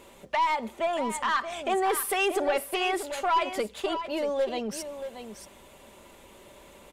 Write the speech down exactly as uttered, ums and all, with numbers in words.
bad things. Bad uh, things. In this uh, season in where this fears season tried where fears to keep you living. Keep you living